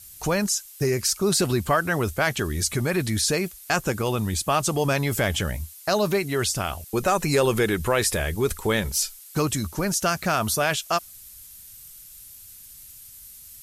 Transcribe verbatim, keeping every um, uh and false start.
Quince, they exclusively partner with factories committed to safe, ethical, and responsible manufacturing. Elevate your style without the elevated price tag with Quince. Go to quince dot com slash up.